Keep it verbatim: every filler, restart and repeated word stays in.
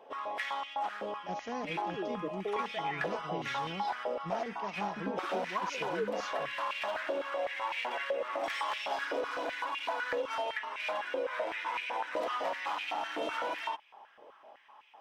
L'affaire a été briefée par les Norvégiens, Mike Harari et sa démission.